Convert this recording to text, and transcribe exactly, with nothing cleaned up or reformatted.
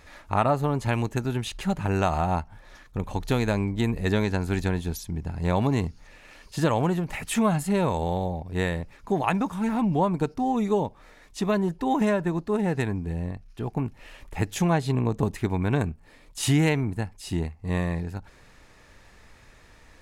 알아서는 잘 못해도 좀 시켜달라. 그런 걱정이 담긴 애정의 잔소리 전해주셨습니다. 예, 어머니. 진짜 어머니 좀 대충 하세요. 예. 그거 완벽하게 하면 뭐합니까? 또 이거 집안일 또 해야 되고 또 해야 되는데 조금 대충 하시는 것도 어떻게 보면은 지혜입니다. 지혜. 예. 그래서